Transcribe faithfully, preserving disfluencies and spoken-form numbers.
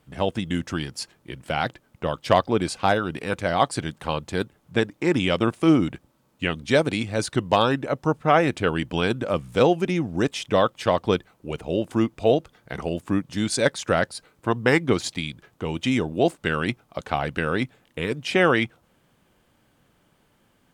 and healthy nutrients. In fact, dark chocolate is higher in antioxidant content than any other food. Youngevity has combined a proprietary blend of velvety rich dark chocolate with whole fruit pulp and whole fruit juice extracts from mangosteen, goji or wolfberry, acai berry, and cherry,